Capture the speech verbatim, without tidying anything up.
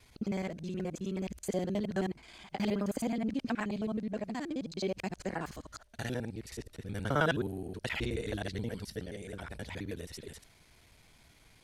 أهلا وسهلا بكم على اليوم بالبرنامج كافة الرافق. أهلا بك ست منال، وتحية إلى جميع المستمعين معنا الحبيب الأسئلة.